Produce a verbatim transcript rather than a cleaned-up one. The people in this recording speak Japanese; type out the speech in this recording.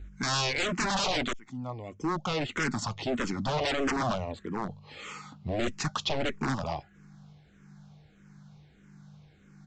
えー、エンタメラインとして気になるのは、公開を控えた作品たちがどうなるんだ問題なんですけど、めちゃくちゃ売れっ子だから、